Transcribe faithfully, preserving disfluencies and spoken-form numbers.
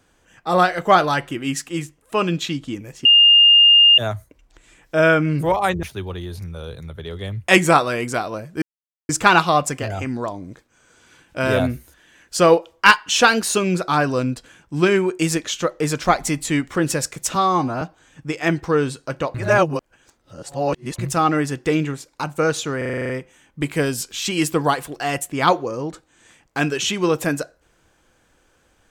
I like. I quite like him. He's he's fun and cheeky in this. Yeah. Um. Well, I know actually what he is in the in the video game. Exactly. Exactly. It's kind of hard to get yeah. him wrong. Um. Yeah. So at Shang Tsung's island, Liu is extra- is attracted to Princess Kitana, the Emperor's adopted. Mm-hmm. Her story is Kitana is a dangerous adversary because she is the rightful heir to the Outworld, and that she will attempt to